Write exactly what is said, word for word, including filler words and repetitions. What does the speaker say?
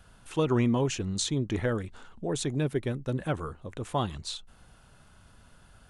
Fluttering motions seemed to Harry more significant than ever of defiance.